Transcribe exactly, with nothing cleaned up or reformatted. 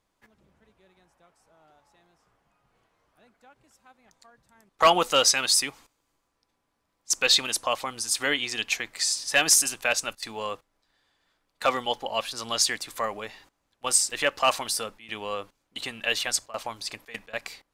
Looking pretty good against Duck's uh, Samus. I think Duck is having a hard time. Problem with uh, Samus too, especially when it's platforms, it's very easy to trick. Samus isn't fast enough to uh, cover multiple options unless you're too far away. Once if you have platforms to beat you, uh, you can edge cancel platforms. You can fade back.